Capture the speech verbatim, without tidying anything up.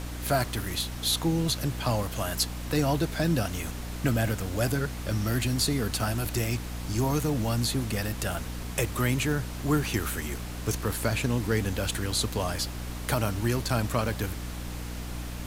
Factories, schools, and power plants, they all depend on you. No matter the weather, emergency, or time of day, you're the ones who get it done. At Grainger, we're here for you with professional-grade industrial supplies. Count on real-time product of